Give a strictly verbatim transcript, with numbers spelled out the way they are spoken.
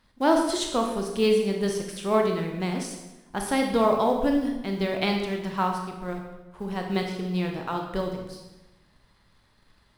While Chichkov was gazing at this extraordinary mess, a side door opened and there entered the housekeeper who had met him near the outbuildings.